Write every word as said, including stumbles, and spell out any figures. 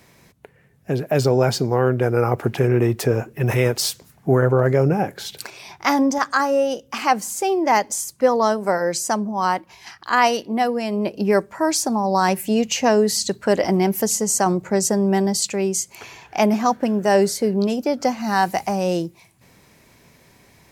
as, as a lesson learned and an opportunity to enhance wherever I go next. And I have seen that spill over somewhat. I know in your personal life, you chose to put an emphasis on prison ministries and helping those who needed to have a